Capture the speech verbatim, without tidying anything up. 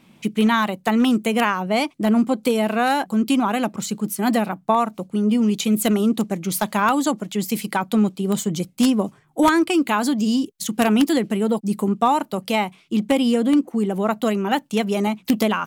disciplinare talmente grave da non poter continuare la prosecuzione del rapporto, quindi un licenziamento per giusta causa o per giustificato motivo soggettivo, o anche in caso di superamento del periodo di comporto, che è il periodo in cui il lavoratore in malattia viene tutelato.